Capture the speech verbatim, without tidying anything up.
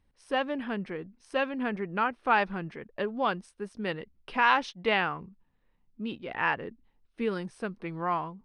Seven hundred, seven hundred, not five hundred, at once, this minute, cash down. Mitya added, feeling something wrong.